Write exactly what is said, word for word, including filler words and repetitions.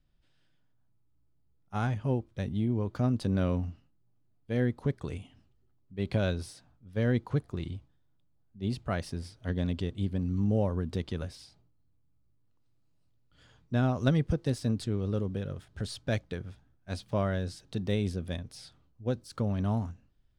I hope that you will come to know very quickly, because very quickly, these prices are going to get even more ridiculous. Now, let me put this into a little bit of perspective as far as today's events. What's going on?